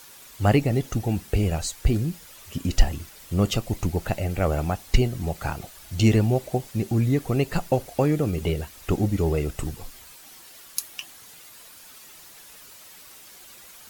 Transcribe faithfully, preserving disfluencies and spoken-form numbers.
Mariga ne tugo mpira Spain gi Italy. Nochako tugo ka en rawera matin mokalo. Diere moko ne olieko ne ka ok oyudo medela to obiro weyo tugo.